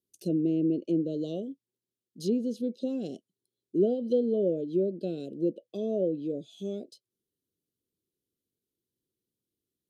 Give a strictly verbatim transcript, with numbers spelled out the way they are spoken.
commandment in the law? Jesus replied, love the Lord your God with all your heart,